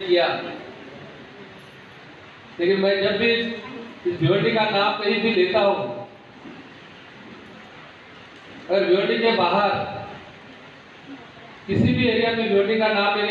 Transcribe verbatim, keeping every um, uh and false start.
किया, लेकिन मैं जब भी इस भिवंडी का नाम कहीं भी लेता हूँ, अगर भिवंडी के बाहर किसी भी एरिया में भिवंडी का नाम